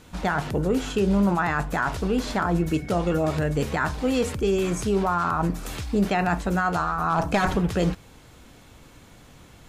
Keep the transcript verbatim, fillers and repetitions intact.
teatrului și nu numai a teatrului și a iubitorilor de teatru. Este Ziua Internațională a Teatrului pentru